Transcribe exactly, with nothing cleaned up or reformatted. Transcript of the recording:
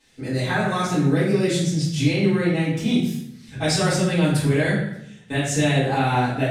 Man, they haven't lost in regulation since January nineteenth. I saw something on Twitter that said uh, that